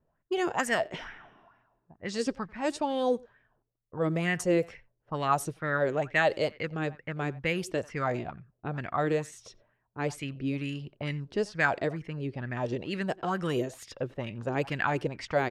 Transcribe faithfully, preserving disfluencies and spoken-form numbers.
you know, as a, as just a perpetual romantic philosopher like that, it, in my, in my base, that's who I am. I'm an artist. I see beauty in just about everything you can imagine, even the ugliest of things. I can, I can extract